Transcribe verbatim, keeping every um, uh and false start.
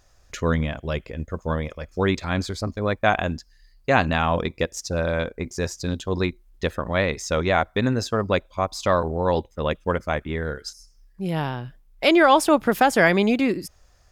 touring it like and performing it like forty times or something like that. And yeah, now it gets to exist in a totally different way. So yeah, I've been in this sort of like pop star world for like four to five years. Yeah. And you're also a professor. I mean, you do